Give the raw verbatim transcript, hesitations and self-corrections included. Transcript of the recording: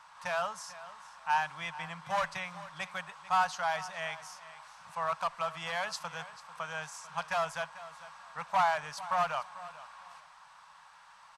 tells, and we've been importing liquid pasteurized eggs for a couple of years for the, for the hotels that require this product.